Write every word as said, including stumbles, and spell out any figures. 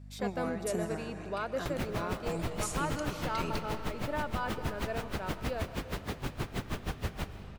शतं जनवरी द्वादशदिनाङ्के बहादुर शाहः हैदराबाद् नगरं प्राप्य